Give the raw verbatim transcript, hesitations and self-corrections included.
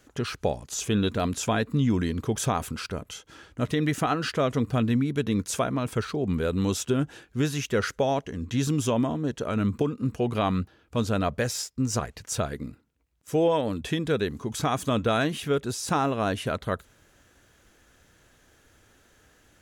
des Sports findet am zweiten Juli in Cuxhaven statt. Nachdem die Veranstaltung pandemiebedingt zweimal verschoben werden musste, will sich der Sport in diesem Sommer mit einem bunten Programm von seiner besten Seite zeigen. Vor und hinter dem Cuxhavener Deich wird es zahlreiche Attraktionen